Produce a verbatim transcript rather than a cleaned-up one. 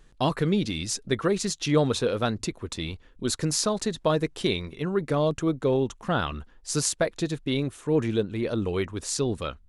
Archimedes, the greatest geometer of antiquity, was consulted by the king in regard to a gold crown suspected of being fraudulently alloyed with silver.